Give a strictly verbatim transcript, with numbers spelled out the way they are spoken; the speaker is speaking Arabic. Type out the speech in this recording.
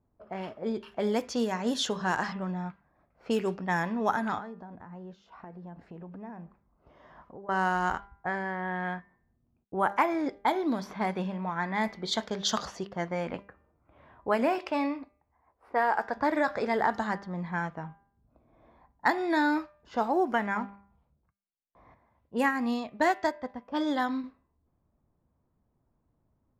آه، التي يعيشها أهلنا في لبنان، وأنا أيضا أعيش حاليا في لبنان، وألمس هذه المعاناة بشكل شخصي كذلك. ولكن سأتطرق إلى الأبعد من هذا، أن شعوبنا يعني باتت تتكلم